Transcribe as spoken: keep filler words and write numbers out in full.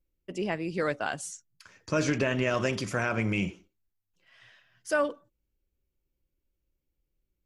Good to have you here with us. Pleasure, Danielle. Thank you for having me. So